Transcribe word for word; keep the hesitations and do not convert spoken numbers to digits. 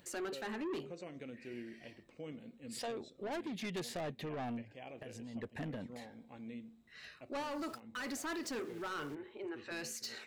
so much but for having me. Because I'm going to do a deployment in the So why did you decide to run as an independent? Wrong, I need well, look, I decided to run in the first